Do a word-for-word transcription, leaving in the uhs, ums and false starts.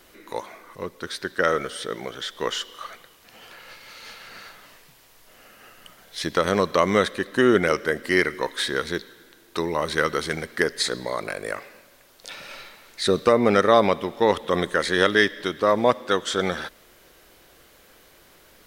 Oletteko te käynyt semmoisessa koskaan? Sitä sanotaan myöskin Kyynelten kirkoksi ja sitten tullaan sieltä sinne Getsemaneen. Ja se on tämmöinen raamatun kohta, mikä siihen liittyy. Tämä on Matteuksen